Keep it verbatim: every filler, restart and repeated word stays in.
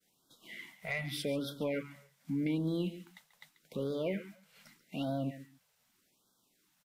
and solves for many player and